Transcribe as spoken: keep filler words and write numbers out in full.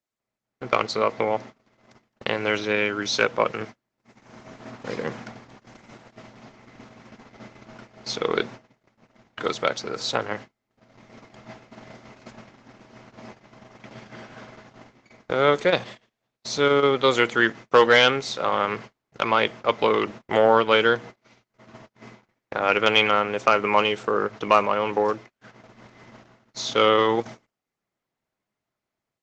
It bounces off the wall. And there's a reset button right here. So it goes back to the center. Okay, so those are three programs. Um, I might upload more later, uh, depending on if I have the money for to buy my own board. So